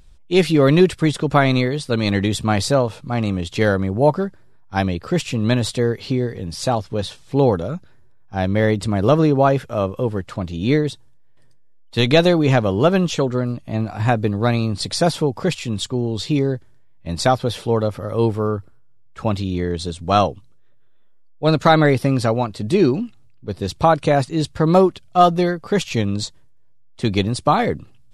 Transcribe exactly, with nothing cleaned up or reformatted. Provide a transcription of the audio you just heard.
If you are new to Preschool Pioneers, let me introduce myself. My name is Jeremy Walker. I'm a Christian minister here in Southwest Florida. I'm married to my lovely wife of over twenty years. Together we have eleven children and have been running successful Christian schools here in Southwest Florida for over twenty years as well. One of the primary things I want to do with this podcast is promote other Christians to get inspired.